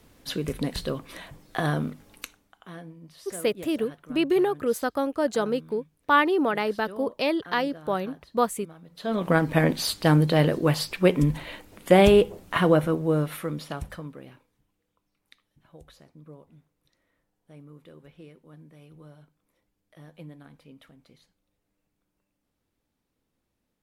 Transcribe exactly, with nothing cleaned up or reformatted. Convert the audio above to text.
ସେଥିରୁ ବିଭିନ୍ନ କୃଷକଙ୍କ ଜମିକୁ ପାଣି ମଡ଼ାଇବାକୁ ଏଲ୍ ଆଇ ପଏଣ୍ଟ ବସି in the nineteen twenties.